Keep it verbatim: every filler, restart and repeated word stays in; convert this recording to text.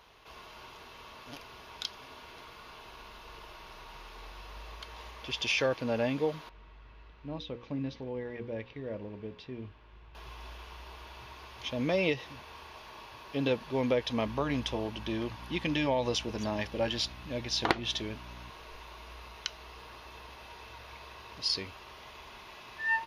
just to sharpen that angle, and also clean this little area back here out a little bit too. Which I may end up going back to my birding tool to do. You can do all this with a knife, but I just I get so used to it. Let's see.